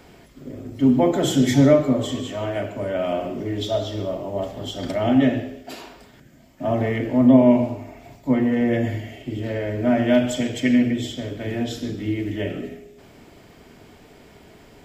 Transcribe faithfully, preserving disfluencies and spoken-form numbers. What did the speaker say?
Duboko su i široko osjećanja koja izaziva ovako sabranje, ali ono koje je najjače, čini mi se da jeste divljenje.